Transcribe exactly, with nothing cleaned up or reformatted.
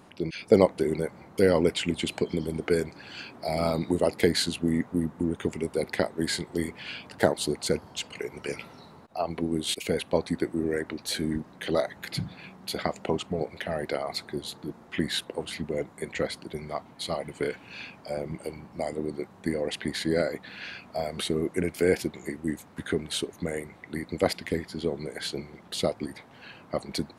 and they're not doing it. They are literally just putting them in the bin. Um, we've had cases, we, we, we recovered a dead cat recently. The council had said, just put it in the bin. Amber was the first body that we were able to collect to have post-mortem carried out, because the police obviously weren't interested in that side of it, um, and neither were the, the R S P C A. Um, so inadvertently we've become the sort of main lead investigators on this, and sadly having to